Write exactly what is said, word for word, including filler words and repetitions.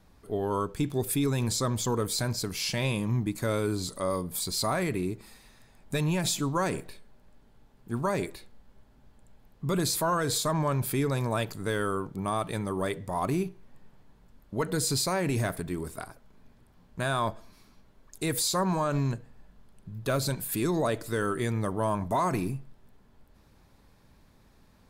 or people feeling some sort of sense of shame because of society, then yes, you're right. You're right. But as far as someone feeling like they're not in the right body, what does society have to do with that? Now, if someone doesn't feel like they're in the wrong body,